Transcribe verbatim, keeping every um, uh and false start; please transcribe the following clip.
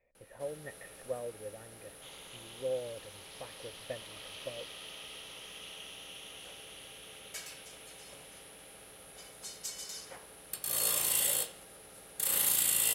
His whole neck swelled with anger. He roared and backwards bent like a bolt.